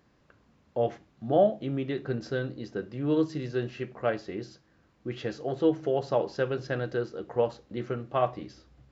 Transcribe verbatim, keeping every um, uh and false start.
Of more immediate concern is the dual citizenship crisis, which has also forced out seven senators across different parties.